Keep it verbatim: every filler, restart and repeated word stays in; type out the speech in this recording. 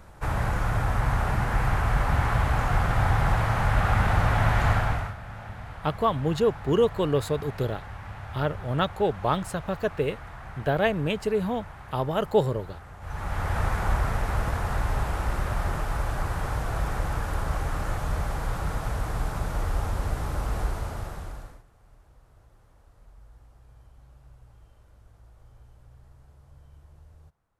ᱟᱠᱚᱣᱟᱜ ᱢᱩᱡᱟᱹ ᱯᱩᱨᱟᱹ ᱠᱚ ᱞᱚᱥᱚᱫ ᱩᱛᱟᱹᱨᱟ ᱟᱨ ᱚᱱᱟ ᱠᱚ ᱵᱟᱝ ᱥᱟᱯᱷᱟ ᱠᱟᱛᱮ ᱫᱟᱨᱟᱭ ᱢᱮᱪ ᱨᱮᱦᱚᱸ ᱟᱵᱟᱨ ᱠᱚ ᱦᱚᱨᱚᱜᱟ ᱾